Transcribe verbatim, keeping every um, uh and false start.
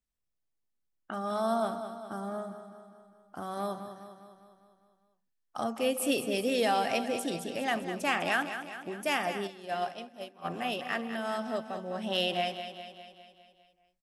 Ờ, ờ, ờ. Ok chị, thế thì ờ, em sẽ chỉ chị cách làm bún chả nhá. Bún chả thì ờ, em thấy món này ăn ờ, hợp vào mùa hè này.